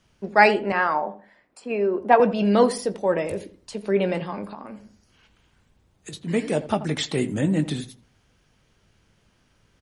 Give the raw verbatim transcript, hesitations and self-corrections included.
right now to that would be most supportive to freedom in Hong Kong? Is to make a public statement and to